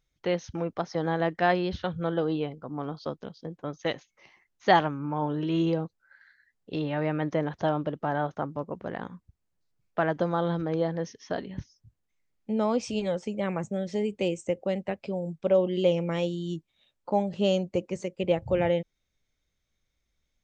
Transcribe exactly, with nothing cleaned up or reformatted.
es muy pasional acá y ellos no lo viven como nosotros. Entonces se armó un lío y obviamente no estaban preparados tampoco para, para tomar las medidas necesarias. No, y si no, si nada más, no sé si te diste cuenta que hubo un problema ahí con gente que se quería colar en